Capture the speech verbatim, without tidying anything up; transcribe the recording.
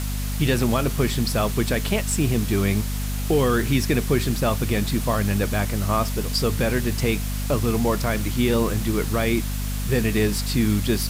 he doesn't want to push himself, which I can't see him doing, or he's going to push himself again too far and end up back in the hospital. So better to take a little more time to heal and do it right than it is to just